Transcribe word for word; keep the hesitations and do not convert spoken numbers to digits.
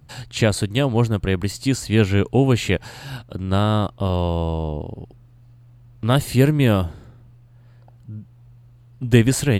часу дня можно приобрести свежие овощи на, э, на ферме Дэвис Рэнч.